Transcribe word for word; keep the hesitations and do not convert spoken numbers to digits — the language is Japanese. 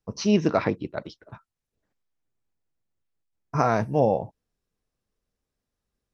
チーズが入ってたりしたら。はい、も